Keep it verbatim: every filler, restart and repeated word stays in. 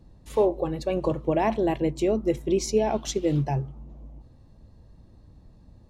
Fou quan es va incorporar la regió de Frísia Occidental.